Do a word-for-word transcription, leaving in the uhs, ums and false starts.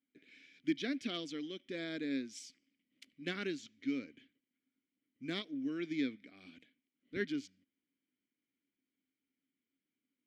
The Gentiles are looked at as not as good, not worthy of God. They're just